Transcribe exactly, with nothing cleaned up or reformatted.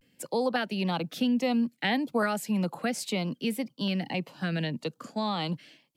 It's all about the United Kingdom, and we're asking the question, is it in a permanent decline?